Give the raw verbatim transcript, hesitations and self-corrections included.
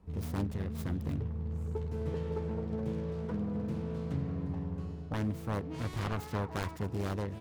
the center of something. One foot, a paddle stroke after the other,